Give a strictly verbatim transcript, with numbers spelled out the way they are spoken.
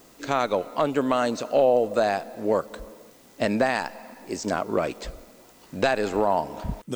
Chicago undermines all that work. And that is not right. That is wrong.